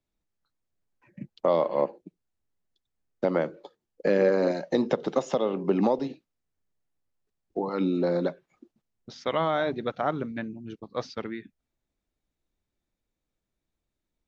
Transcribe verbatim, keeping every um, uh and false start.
اه اه تمام. آه انت بتتأثر بالماضي ولا لا؟ الصراحة عادي، بتعلم منه مش بتأثر بيه.